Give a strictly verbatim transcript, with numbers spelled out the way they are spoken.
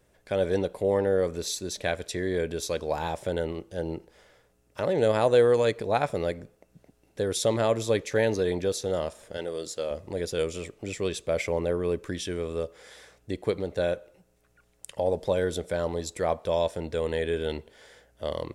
kind of in the corner of this this cafeteria, just like laughing, and and I don't even know how they were like laughing, like they were somehow just like translating just enough, and it was uh, like I said, it was just just really special, and they were really appreciative of the the equipment that all the players and families dropped off and donated, and um,